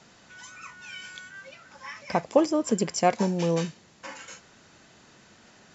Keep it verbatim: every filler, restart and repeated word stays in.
как пользоваться дегтярным мылом